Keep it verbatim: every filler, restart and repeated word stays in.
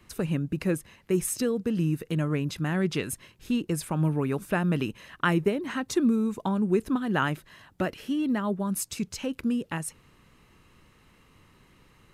for him because they still believe in arranged marriages. He is from a royal family. I then had to move on with my life, but he now wants to take me as